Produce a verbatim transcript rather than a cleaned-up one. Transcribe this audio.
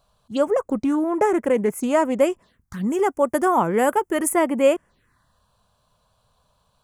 எவ்ளோ குட்டியூண்டா இருக்கற இந்த சியா விதை, தண்ணில போட்டதும் அழகா பெருசாகுதே...